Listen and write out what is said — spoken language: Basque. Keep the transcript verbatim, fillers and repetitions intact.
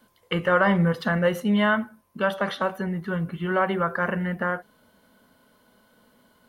Eta orain merchandising-ean gaztak saltzen dituen kirolari bakarrenetako bat da.